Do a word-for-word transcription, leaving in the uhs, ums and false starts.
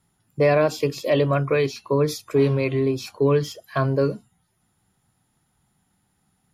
There are six elementary schools, three middle schools, and the